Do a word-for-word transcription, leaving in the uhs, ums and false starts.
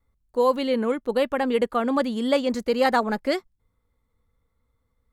கோவிலினுள் புகைப்படம் எடுக்க அனுமதி இல்லை என்று தெரியாதா உனக்கு?